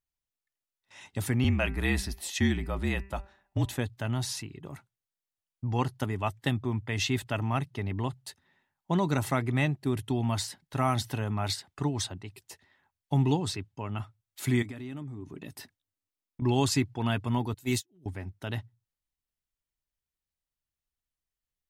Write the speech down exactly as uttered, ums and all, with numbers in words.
Jag förnimmer gräsets kyliga veta mot fötternas sidor. Borta vid vattenpumpen skiftar marken i blått och några fragment ur Thomas Tranströmers prosadikt om blåsipporna flyger genom huvudet. Blåsipporna är på något vis oväntade.